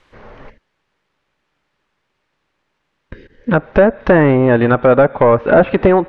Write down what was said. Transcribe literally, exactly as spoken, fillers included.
Até tem ali na Praia da Costa. Acho que tem um,